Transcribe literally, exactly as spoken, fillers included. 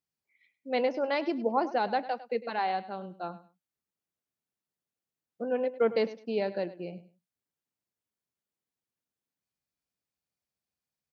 मैंने सुना है कि बहुत ज्यादा टफ पेपर आया था उनका। उन्होंने प्रोटेस्ट किया करके।